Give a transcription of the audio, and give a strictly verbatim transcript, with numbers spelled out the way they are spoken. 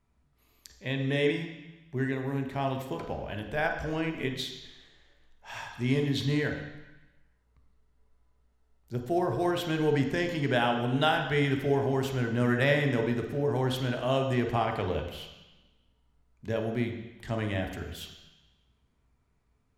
And maybe we're going to ruin college football. And at that point, it's the end is near. The four horsemen we'll be thinking about will not be the four horsemen of Notre Dame. They'll be the four horsemen of the apocalypse that will be coming after us.